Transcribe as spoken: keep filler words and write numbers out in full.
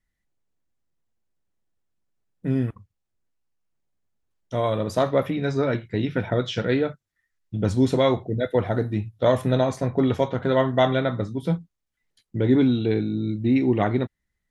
امم. اه انا بس عارف بقى في ناس بقى كيف الحلويات الشرقيه، البسبوسه بقى والكنافه والحاجات دي. تعرف ان انا اصلا كل فتره كده بعمل بعمل انا بسبوسه، بجيب ال- الدقيق والعجينه